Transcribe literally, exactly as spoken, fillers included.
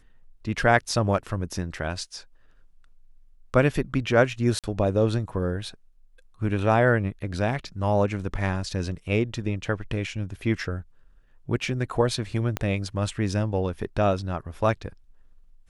detract somewhat from its interests. But if it be judged useful by those inquirers who desire an exact knowledge of the past as an aid to the interpretation of the future, which in the course of human things must resemble if it does not reflect it,